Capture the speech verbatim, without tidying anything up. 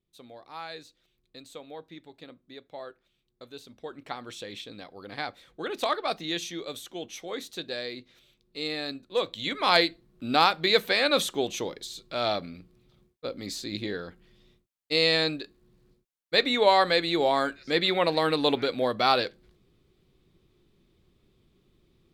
some more eyes, and so more people can be a part of this important conversation that we're going to have. We're going to talk about the issue of school choice today. And look, you might not be a fan of school choice. Um, let me see here. And maybe you are, maybe you aren't. Maybe you want to learn a little bit more about it.